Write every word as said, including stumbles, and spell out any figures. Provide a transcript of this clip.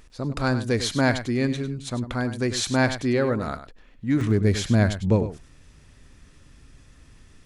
Sometimes they smashed the engine, sometimes they smashed the aeronaut. Usually they smashed both.